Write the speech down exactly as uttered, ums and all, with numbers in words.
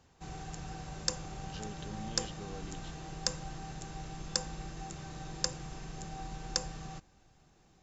Джой, ты умеешь говорить?